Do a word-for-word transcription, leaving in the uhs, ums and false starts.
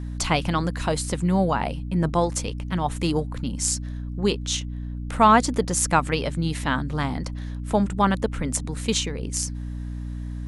taken on the coasts of Norway, in the Baltic and off the Orkneys, which, prior to the discovery of Newfoundland, formed one of the principal fisheries.